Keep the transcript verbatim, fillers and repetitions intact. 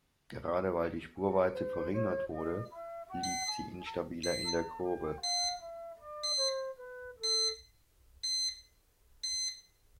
Gerade weil die Spurweite verringert wurde, liegt sie instabiler in der Kurve.